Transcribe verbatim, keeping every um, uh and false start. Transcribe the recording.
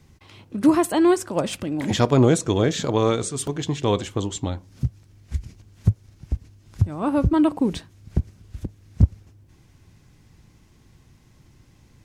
Du hast ein neues Geräusch, Springo. Ich habe ein neues Geräusch, aber es ist wirklich nicht laut. Ich versuch's mal. Ja, hört man doch gut.